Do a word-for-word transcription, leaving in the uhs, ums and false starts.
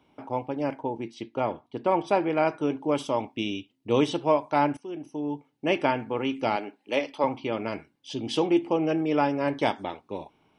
ของพยาธิโควิด สิบเก้า จะต้องใช้เวลาเกินกว่าสองปีโดยเฉพาะการฟื้นฟูในการบริการและท่องเที่ยวนั้นซึ่งทรงฤทธิ์ผลนั้นมีรายงานจากบางกอก